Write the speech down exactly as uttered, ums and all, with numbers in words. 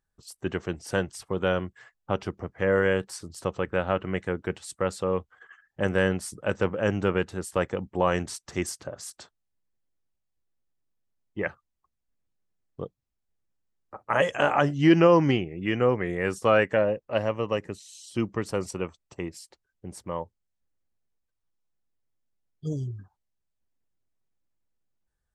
the different scents for them, how to prepare it and stuff like that, how to make a good espresso. And then at the end of it, it's like a blind taste test. Yeah. I, I, you know me, you know me. It's like I, I have a like a super sensitive taste and smell.